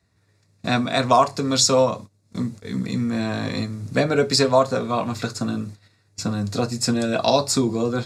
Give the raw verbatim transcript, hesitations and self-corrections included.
ähm, erwarten wir so, im, im, im, äh, im, wenn wir etwas erwarten, erwarten wir vielleicht so einen, so einen traditionellen Anzug, oder?